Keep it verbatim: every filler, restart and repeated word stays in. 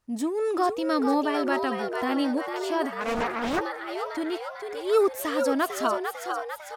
जुन गतिमा मोबाइलबाट भुक्तानी मुख्यधारामा आयो, त्यो निकै उत्साहजनक छ।